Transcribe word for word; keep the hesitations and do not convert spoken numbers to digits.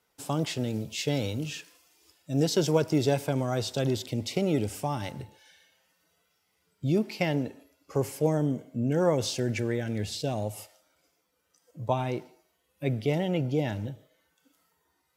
functioning change, and this is what these fMRI studies continue to find. You can perform neurosurgery on yourself by again and again